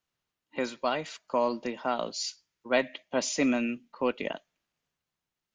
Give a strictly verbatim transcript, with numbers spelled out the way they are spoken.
His wife called the house Red Persimmon Courtyard.